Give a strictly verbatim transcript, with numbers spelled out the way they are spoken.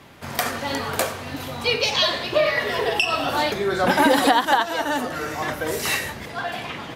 Dude, get out of here! On the face.